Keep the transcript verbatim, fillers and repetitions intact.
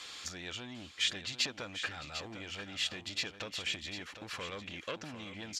Jeżeli śledzicie ten kanał, jeżeli śledzicie to, co się dzieje w ufologii od mniej więcej